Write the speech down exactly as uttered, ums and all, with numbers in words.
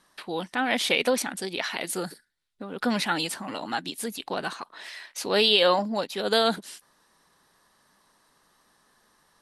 图，当然谁都想自己孩子就是更上一层楼嘛，比自己过得好。所以我觉得